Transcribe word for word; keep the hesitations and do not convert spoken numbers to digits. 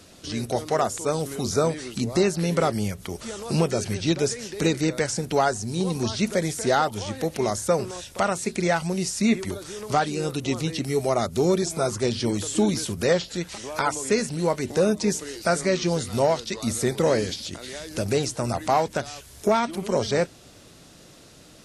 de incorporação, fusão e desmembramento. Uma das medidas prevê percentuais mínimos diferenciados de população para se criar município, variando de vinte mil moradores nas regiões sul e sudeste a seis mil habitantes nas regiões norte e centro-oeste. Também estão na pauta quatro projetos